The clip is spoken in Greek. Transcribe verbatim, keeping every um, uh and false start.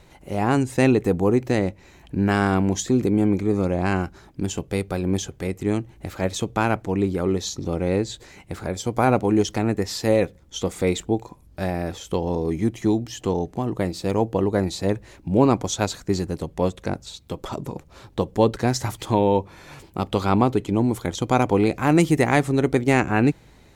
Εάν θέλετε μπορείτε να μου στείλετε μια μικρή δωρεά μέσω PayPal ή μέσω Patreon. Ευχαριστώ πάρα πολύ για όλες τις δωρεές. Ευχαριστώ πάρα πολύ όσοι κάνετε share στο Facebook, στο YouTube, στο που αλλού κάνει share, όπου αλλού κάνει share. Μόνο από εσάς χτίζεται το podcast, το, το, το podcast αυτό, από το γαμάτο κοινό μου. Ευχαριστώ πάρα πολύ. Αν έχετε iPhone, ρε παιδιά, αν